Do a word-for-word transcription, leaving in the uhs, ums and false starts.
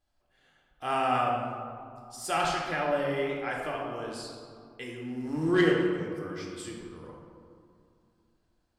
Um, Sasha Calle, I thought was a really good version of Supergirl.